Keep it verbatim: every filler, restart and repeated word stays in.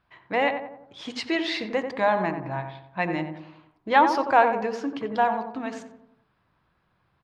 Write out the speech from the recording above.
Ve hiçbir şiddet görmediler. Hani, yan sokağa gidiyorsun, kediler mutlu mesut.